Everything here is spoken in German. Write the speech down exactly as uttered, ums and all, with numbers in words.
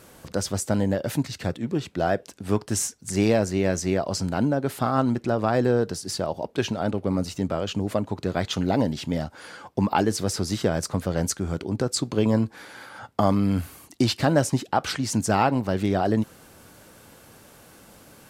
Das, was dann in der Öffentlichkeit übrig bleibt, wirkt es sehr, sehr, sehr auseinandergefahren mittlerweile. Das ist ja auch optisch ein Eindruck, wenn man sich den Bayerischen Hof anguckt, der reicht schon lange nicht mehr, um alles, was zur Sicherheitskonferenz gehört, unterzubringen. Ähm, ich kann das nicht abschließend sagen, weil wir ja alle nicht